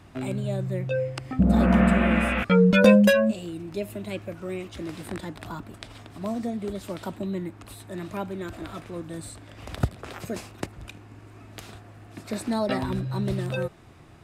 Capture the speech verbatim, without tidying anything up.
any other type of toys, like a different type of branch and a different type of poppy. I'm only going to do this for a couple minutes, and I'm probably not going to upload this for... Just know that I'm, I'm in a... Uh,